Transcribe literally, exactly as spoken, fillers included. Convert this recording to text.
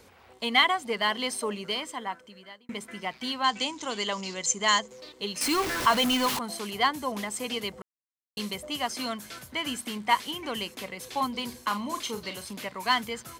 En aras de darle solidez a la actividad investigativa dentro de la universidad, el C I U ha venido consolidando una serie de proyectos de investigación de distinta índole que responden a muchos de los interrogantes